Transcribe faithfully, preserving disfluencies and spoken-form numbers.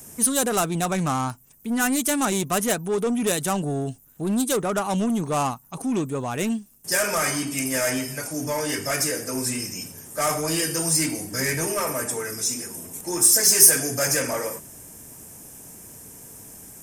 အစိုးရတက်လာပြီးနောက်ပိုင်းမှာပညာရေးကျန်းမာရေးဘတ်ဂျက်ပို့အသုံးပြုတဲ့အကြောင်းကိုဝန်ကြီးချုပ်ဒေါက်တာအောင်မိုးညိုကအခုလိုပြောပါတယ်ကျန်းမာရေးပညာရေးနှစ်ခုပေါင်းရဲ့ဘတ်ဂျက်အသုံးစရိတ်ဒီကာကွယ်ရေးအသုံးစရိတ်ကိုဘယ်တော့မှမကျော်တယ်မရှိခဲ့ဘူးကိုဆက်ရှစ်ဆက်ကိုဘတ်ဂျက်မှာတော့